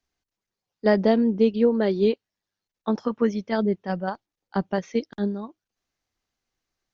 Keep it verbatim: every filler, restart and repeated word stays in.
La dame d'Aiguillon-Maillet, entrepositaire des tabacs, a passé un an